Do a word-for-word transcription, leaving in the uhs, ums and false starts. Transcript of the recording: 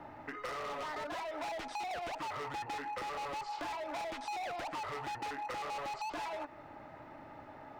I got a lightweight chick, heavyweight ass, lightweight chick, heavyweight ass.